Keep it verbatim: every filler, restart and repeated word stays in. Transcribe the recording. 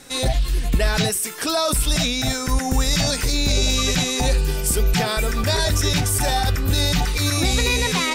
Now listen closely, you will hear some kind of magic's happening here.